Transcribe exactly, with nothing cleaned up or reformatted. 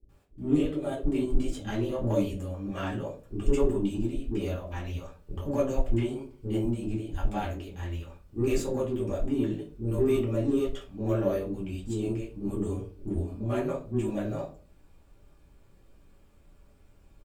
Ng'et mar piny tich ariyo koidho malo to chopo digri piero ariyo, to kodok piny en digri apar gi ariyo. Ngeso kod Jumapil nobed maliet moloyo godiechienge modong' kuom mano jumano.